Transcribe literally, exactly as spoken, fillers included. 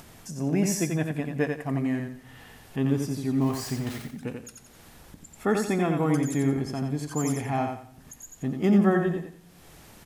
This is the least significant bit coming in, and this is your most significant bit. First thing I'm going to do is I'm just going to have an inverted